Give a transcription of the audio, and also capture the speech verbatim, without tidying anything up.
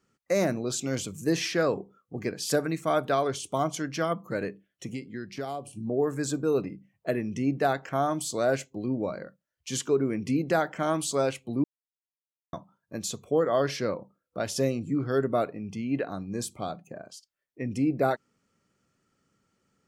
And listeners of this show will get a seventy-five dollars sponsored job credit to get your jobs more visibility at Indeed.com slash Blue Wire. Just go to Indeed.com slash Blue Wire and support our show by saying you heard about Indeed on this podcast. Indeed.com